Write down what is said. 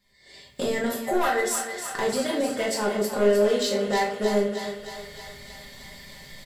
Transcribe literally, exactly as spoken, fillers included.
And of course, I didn't make that type of correlation back then.